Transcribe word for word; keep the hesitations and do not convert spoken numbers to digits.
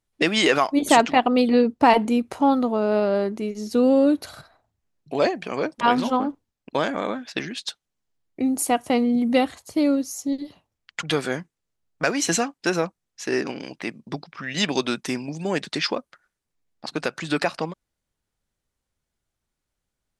Mais oui, eh ben, Oui, ça surtout. permet de pas dépendre euh, des autres, Ouais, bien ouais, par exemple, ouais. l'argent, Ouais, ouais, ouais, c'est juste. une certaine liberté aussi. Tout à fait. Bah oui, c'est ça, c'est ça. C'est, on, t'es beaucoup plus libre de tes mouvements et de tes choix. Parce que t'as plus de cartes en main.